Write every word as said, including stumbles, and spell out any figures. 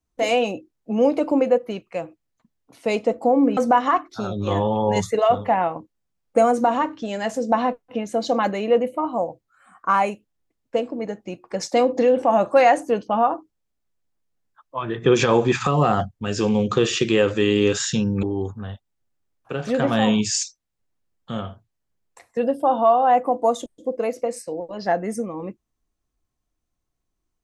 Tem muita comida típica feita com milho. Umas Ah, barraquinhas nesse nossa. local. Tem umas barraquinhas, nessas barraquinhas são chamadas Ilha de Forró. Aí tem comida típica, tem o trio de forró. Conhece o trio de forró? Olha, eu já ouvi falar, mas eu nunca cheguei a ver assim, o, né? Pra Trio ficar de forró. mais. Ah, Trio de forró é composto por três pessoas, já diz o nome.